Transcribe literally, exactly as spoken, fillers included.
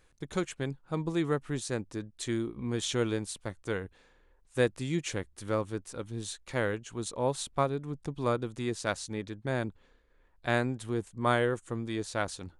The coachman humbly represented to Monsieur l'Inspecteur that the Utrecht velvet of his carriage was all spotted with the blood of the assassinated man, and with mire from the assassin.